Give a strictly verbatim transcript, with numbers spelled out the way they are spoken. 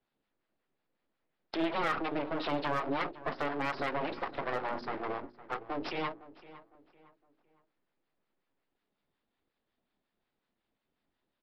ठीक है, आपने बिल्कुल सही जवाब दिया। और सर महासागर ही सबसे बड़ा महासागर है। आप पूछिए।